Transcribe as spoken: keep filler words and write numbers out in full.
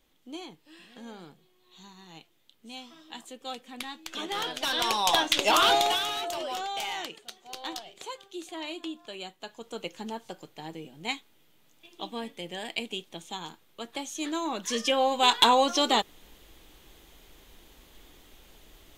ね、うん、はい。ね、あ、すごい叶った。叶ったの。やったーと思って。あ、さっきさ、エディットやったことで叶ったことあるよね。覚えてる？エディットさ、私の頭上は青空。